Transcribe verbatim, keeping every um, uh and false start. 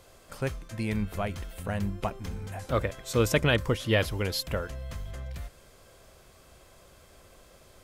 Click the invite friend button. Okay, so the second I push yes, we're going to start.